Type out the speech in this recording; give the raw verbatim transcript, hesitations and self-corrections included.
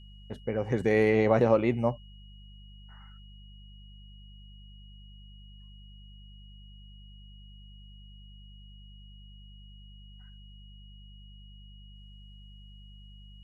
Espero desde Valladolid, ¿no?